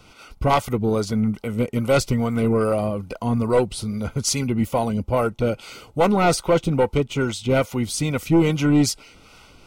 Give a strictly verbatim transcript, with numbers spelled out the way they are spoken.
profitable as in investing when they were uh, on the ropes and it seemed to be falling apart. Uh, one last question about pitchers, Jeff. We've seen a few injuries.